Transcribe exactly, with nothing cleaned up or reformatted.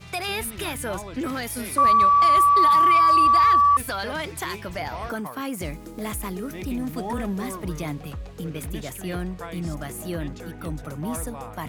Tres quesos. No es un sueño, es la realidad. Solo en Taco Bell. Con Pfizer, la salud tiene un futuro más brillante. Investigación, innovación y compromiso para